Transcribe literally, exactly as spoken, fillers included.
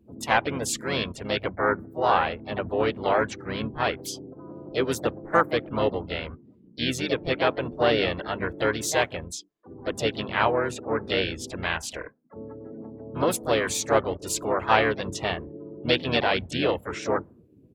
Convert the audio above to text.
tapping the screen to make a bird fly and avoid large green pipes. It was the perfect mobile game, easy to pick up and play in under thirty seconds, but taking hours or days to master. Most players struggled to score higher than ten, making it ideal for short